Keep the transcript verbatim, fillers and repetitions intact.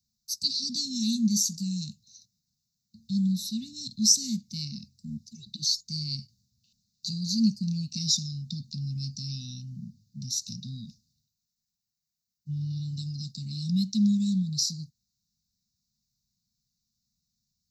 つく肌はいいんですが、あのそれは抑えてこうプロとして上手にコミュニケーションを取ってもらいたいんですけど、うーんでもだからやめてもらうのにすごく